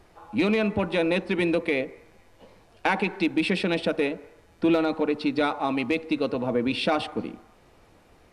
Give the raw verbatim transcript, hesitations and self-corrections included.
Union পর্যায়ের নেতৃবৃন্দকে এক একটি বিশেষণের সাথে তুলনা করেছি, যা আমি ব্যক্তিগতভাবে বিশ্বাস করি।